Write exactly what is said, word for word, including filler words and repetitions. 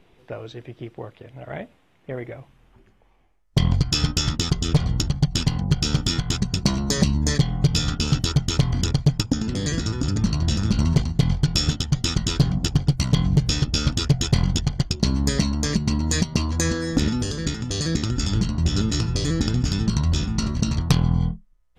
those if you keep working. All right, here we go.